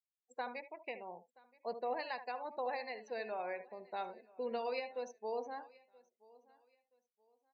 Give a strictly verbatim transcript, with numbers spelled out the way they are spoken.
están bien porque no. O todos en la cama o todos en el suelo. A ver, contame. Tu novia, tu esposa.